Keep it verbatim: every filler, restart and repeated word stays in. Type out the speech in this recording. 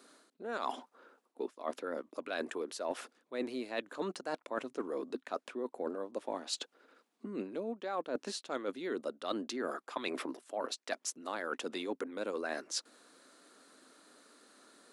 "Now," quoth Arthur a Bland to himself, when he had come to that part of the road that cut through a corner of the forest. Hmm, no doubt at this time of year the dun deer are coming from the forest depths nigher to the open meadow lands.